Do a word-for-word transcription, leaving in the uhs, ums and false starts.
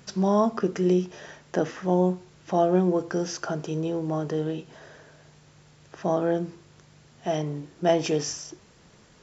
more quickly the for foreign workers continued moderate foreign and measures